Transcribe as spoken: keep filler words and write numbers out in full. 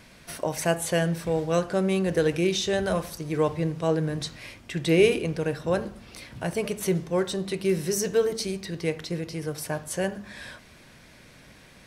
of SATSEN for welcoming a delegation of the European Parliament today in Torrejón. I think it's important to give visibility to the activities of SATSEN.